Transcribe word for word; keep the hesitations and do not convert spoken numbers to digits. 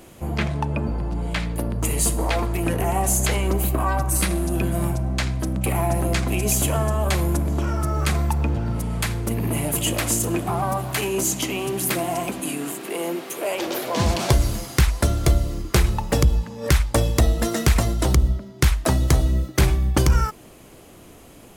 But this won't be lasting for too long. Gotta be strong and have trust in all these dreams that you've been praying for.